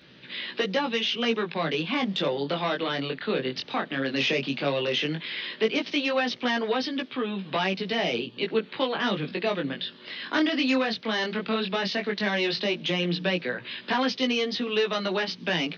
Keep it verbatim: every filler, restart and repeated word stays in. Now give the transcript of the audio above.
The dovish Labour Party had told the hardline Likud, its partner in the shaky coalition, that if the U S plan wasn't approved by today, it would pull out of the government. Under the U S plan proposed by Secretary of State James Baker, Palestinians who live on the West Bank